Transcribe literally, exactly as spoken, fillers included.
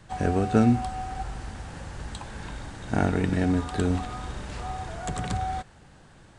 Ableton. I'll rename it to